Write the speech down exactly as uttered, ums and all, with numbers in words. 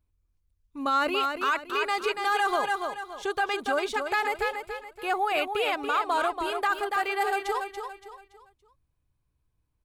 મારી આટલી નજીક ન રહો. શું તમે જોઈ શકતા નથી કે હું એટીએમમાં મારો પિન દાખલ કરી રહ્યો છું?